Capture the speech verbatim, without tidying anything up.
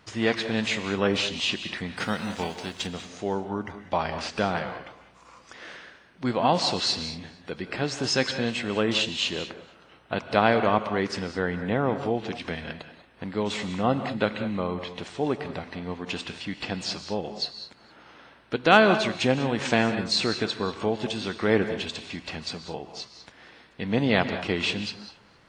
is the exponential relationship between current and voltage in a forward bias diode. We've also seen that because this exponential relationship, a diode operates in a very narrow voltage band and goes from non-conducting mode to fully conducting over just a few tenths of volts. But diodes are generally found in circuits where voltages are greater than just a few tenths of volts. In many applications,